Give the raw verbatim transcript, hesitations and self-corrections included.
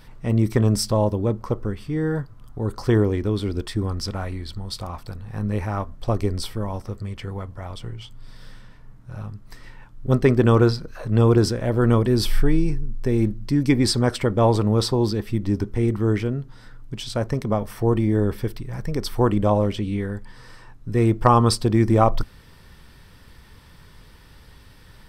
And you can install the Web Clipper here or Clearly. Those are the two ones that I use most often, and they have plugins for all the major web browsers. Um, one thing to notice, note is that Evernote is free. They do give you some extra bells and whistles if you do the paid version, which is I think about forty or fifty. I think it's forty dollars a year. They promise to do the opt